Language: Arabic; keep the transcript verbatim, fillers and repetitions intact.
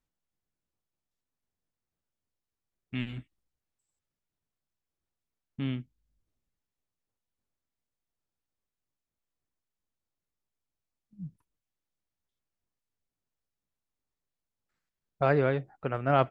مم. مم. ايوه ايوه كنا بنلعب